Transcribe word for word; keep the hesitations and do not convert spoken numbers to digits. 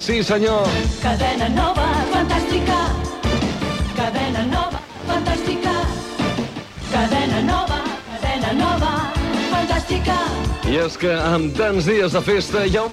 Sí, senyor. Cadena nova, fantàstica. Cadena nova, fantàstica. Cadena nova, cadena nova, fantàstica. I és que amb tants dies de festa hi ha un